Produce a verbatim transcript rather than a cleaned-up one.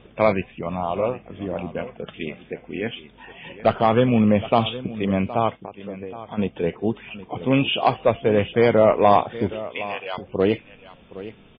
tradițională, Ziua Libertății Secuiești, dacă avem un mesaj suplimentar față de anii trecuți, atunci asta se referă la susținerea proiectului